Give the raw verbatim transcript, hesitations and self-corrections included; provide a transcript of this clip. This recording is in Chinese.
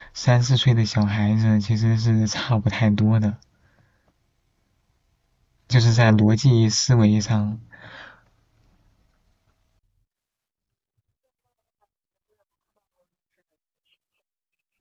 三四岁的小孩子其实是差不太多的，就是在逻辑思维上。